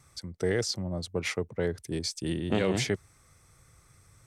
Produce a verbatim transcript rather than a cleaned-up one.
с эм тэ эсом у нас большой проект есть. И mm-hmm. я вообще